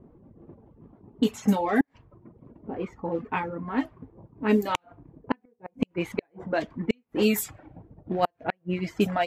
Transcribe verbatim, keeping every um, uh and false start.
It's Knorr. It's called Aromat. I'm not advertising this, guys, but this is what I use in my